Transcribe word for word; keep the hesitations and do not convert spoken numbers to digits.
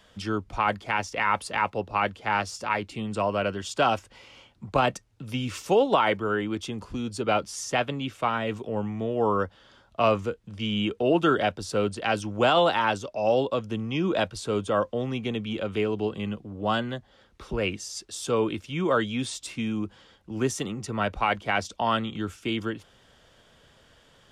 your podcast apps, Apple Podcasts, iTunes, all that other stuff. But the full library, which includes about seventy-five or more of the older episodes, as well as all of the new episodes, are only going to be available in one place. So if you are used to listening to my podcast on your favorite